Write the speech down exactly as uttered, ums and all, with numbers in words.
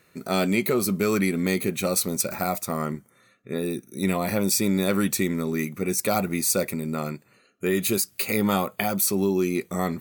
Uh, Nico's ability to make adjustments at halftime, uh, you know, I haven't seen every team in the league, but it's got to be second to none. They just came out absolutely on